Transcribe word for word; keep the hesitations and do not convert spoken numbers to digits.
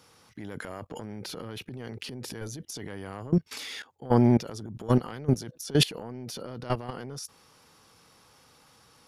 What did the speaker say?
Spiele gab. Und äh, ich bin ja ein Kind der siebziger Jahre und also geboren einundsiebzig und äh, da war eines